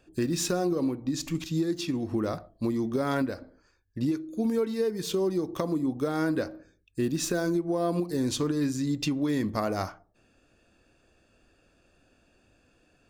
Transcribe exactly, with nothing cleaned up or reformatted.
erisangibwa mu disitulikiti y'e Kiruhura mu Uganda ly'ekkumyo ly'ebisolo lyokka mu Uganda erisangibwamu ensolo eziyitibwa empala.